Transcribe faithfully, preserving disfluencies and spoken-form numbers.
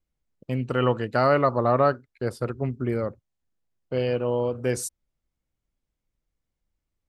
entre lo que cabe la palabra que ser cumplidor. Pero des-